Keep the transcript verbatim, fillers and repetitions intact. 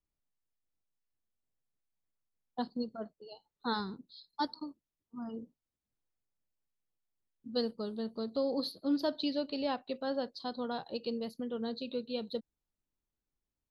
रखनी पड़ती है। हाँ। हाँ तो वही, बिल्कुल बिल्कुल, तो उस उन सब चीजों के लिए आपके पास अच्छा थोड़ा एक इन्वेस्टमेंट होना चाहिए, क्योंकि अब जब